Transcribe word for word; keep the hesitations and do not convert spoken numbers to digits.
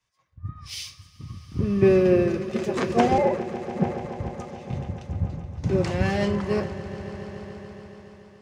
le Peter Pan, Donald,